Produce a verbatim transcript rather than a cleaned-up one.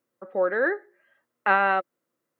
reporter. Um,